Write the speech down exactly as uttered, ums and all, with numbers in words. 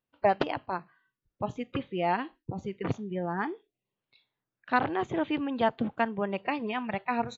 Berarti apa? Positif ya, positif sembilan. Karena Sylvie menjatuhkan bonekanya, mereka harus